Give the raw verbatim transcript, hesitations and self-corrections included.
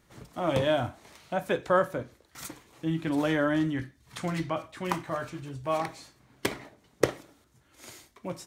Oh yeah, that fit perfect. Then you can layer in your twenty cartridges box. What's